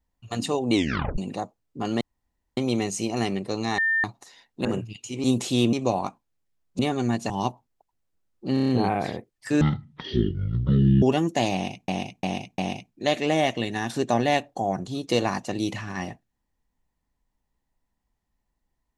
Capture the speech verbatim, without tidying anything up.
มันโชคดีเหมือนกับมันไม่ไม่มีแมนซีอะไรมันก็ง่ายนะแล้วเหมือนที่พี่ยิงทีมที่บอกอะเนี่ยมันมาจากฮอปอืมใช่คือดูตั้งแต่แรกๆเลยนะคือตอนแรกก่อนที่เจอราร์ดจะรีไทร์อะ